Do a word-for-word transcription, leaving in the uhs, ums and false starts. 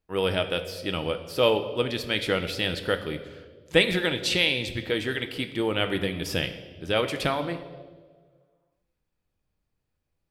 really have that's, you know what. So let me just make sure I understand this correctly. Things are going to change because you're going to keep doing everything the same. Is that what you're telling me?